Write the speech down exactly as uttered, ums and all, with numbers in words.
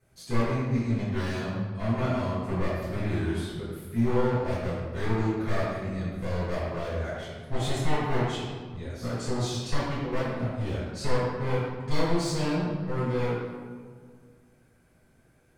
studying the Enneagram on my own for about three years, but feel like I've barely caught any info about right action. Well, she's not coaching. Yes. Right, so let's just tell people right now. Yeah. So the double sin, or the